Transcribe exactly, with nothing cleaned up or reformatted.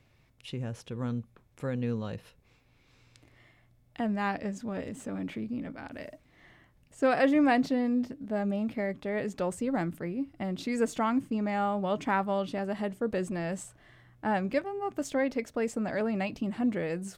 she has to run for a new life. And that is what is so intriguing about it. So as you mentioned, the main character is Dulcie Renfrey, and she's a strong female, well-traveled. She has a head for business. Um, given that the story takes place in the early nineteen hundreds,